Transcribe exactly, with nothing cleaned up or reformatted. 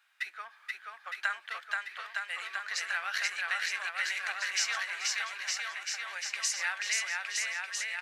Pico, pico, por tanto, por tanto, pedimos que se trabaje, se trabaje, se trabaje, se trabaje, pues que se hable, se hable, se hable.